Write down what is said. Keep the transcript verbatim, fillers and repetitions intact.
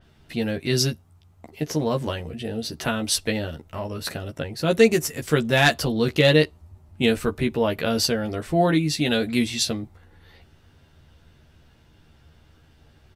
You know, is it, it's a love language, you know, is it time spent, all those kind of things. So I think it's for that to look at it, you know, for people like us that are in their forties, you know, it gives you some